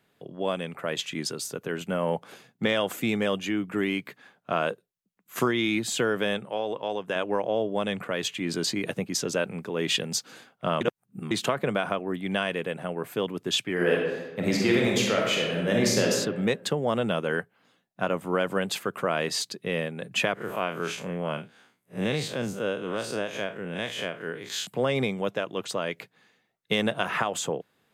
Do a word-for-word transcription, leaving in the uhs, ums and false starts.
one in Christ Jesus, that there's no male, female, Jew, Greek, uh, free, servant, all all of that. We're all one in Christ Jesus. He, I think he says that in Galatians. Um, he's talking about how we're united and how we're filled with the Spirit, and he's giving instruction. And then he says, submit to one another out of reverence for Christ in chapter five, verse twenty-one. And then he spends the, the rest of that chapter, the next chapter, explaining what that looks like in a household.